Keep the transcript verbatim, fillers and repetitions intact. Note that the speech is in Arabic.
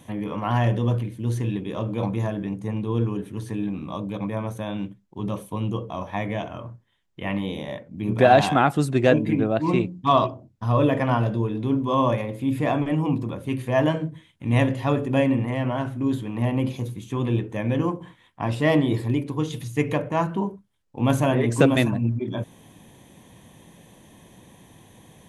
يعني بيبقى معاها يا دوبك الفلوس اللي بيأجر بيها البنتين دول، والفلوس اللي مأجر بيها مثلا أوضة في فندق أو حاجة، أو يعني مبيبقاش بيبقى معاه فلوس بجد، ممكن بيبقى يكون فيك. اه هقول لك انا على دول دول بقى، اه يعني في فئة منهم بتبقى فيك فعلا، ان هي بتحاول تبين ان هي معاها فلوس وان هي نجحت في الشغل اللي بتعمله عشان يخليك تخش في السكة بتاعته. ومثلا يكون يكسب مثلا منك. بيبقى